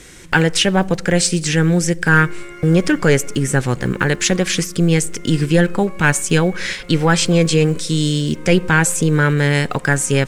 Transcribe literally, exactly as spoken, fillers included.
Ale trzeba podkreślić, że muzyka nie tylko jest ich zawodem, ale przede wszystkim jest ich wielką pasją i właśnie dzięki tej pasji mamy okazję